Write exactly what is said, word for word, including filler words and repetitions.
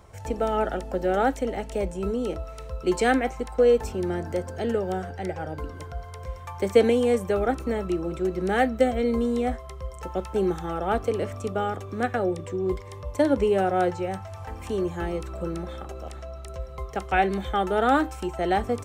اختبار القدرات الأكاديمية لجامعة الكويت في مادة اللغة العربية. تتميز دورتنا بوجود مادة علمية تغطي مهارات الاختبار مع وجود تغذية راجعة في نهاية كل محاضرة. تقع المحاضرات في ثلاثة